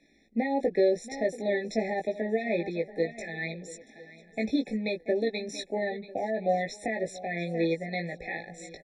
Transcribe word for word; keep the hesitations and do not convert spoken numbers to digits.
Now the ghost has learned to have a variety of good times, and he can make the living squirm far more satisfyingly than in the past.